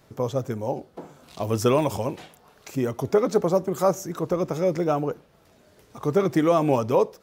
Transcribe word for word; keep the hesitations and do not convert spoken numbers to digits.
פרשת אמור, אבל זה לא נכון, כי הכותרת של פרשת פנחס היא כותרת אחרת לגמרי. הכותרת היא לא המועדות,